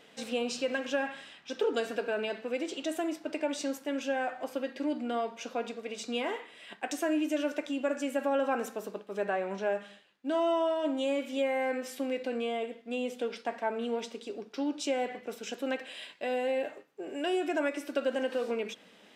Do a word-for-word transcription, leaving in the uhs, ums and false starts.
Więź, jednakże, że trudno jest na to pytanie odpowiedzieć i czasami spotykam się z tym, że osobie trudno przychodzi powiedzieć nie, a czasami widzę, że w taki bardziej zawalowany sposób odpowiadają, że no nie wiem, w sumie to nie, nie jest to już taka miłość, takie uczucie, po prostu szacunek. Yy, no i wiadomo, jak jest to dogadane, to ogólnie